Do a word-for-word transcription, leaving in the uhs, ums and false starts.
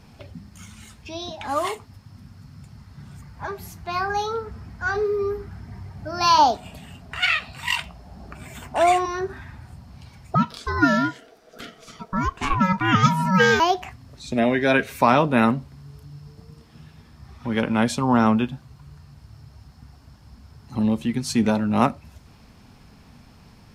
G O. I'm spelling um leg. Um actually leg. So now we got it filed down. We got it nice and rounded. I don't know if you can see that or not.